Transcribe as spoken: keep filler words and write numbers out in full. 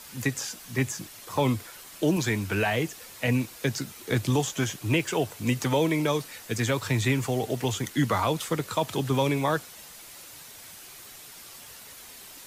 dit, dit gewoon onzinbeleid. En het, het lost dus niks op. Niet de woningnood. Het is ook geen zinvolle oplossing überhaupt voor de krapte op de woningmarkt.